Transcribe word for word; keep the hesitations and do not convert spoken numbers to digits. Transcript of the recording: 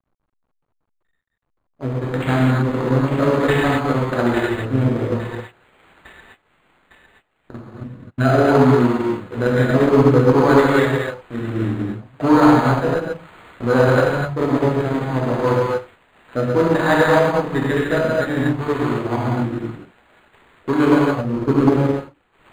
فكل حاجة